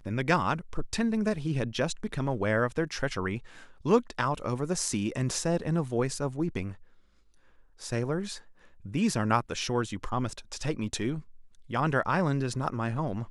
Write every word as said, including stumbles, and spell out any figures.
Then the god, pretending that he had just become aware of their treachery, looked out over the sea and said in a voice of weeping, "Sailors, these are not the shores you promised to take me to. Yonder island is not my home.